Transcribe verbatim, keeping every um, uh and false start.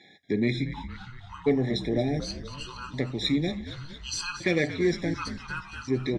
de México, buenos restaurantes, esta cocina. Cerca de aquí están de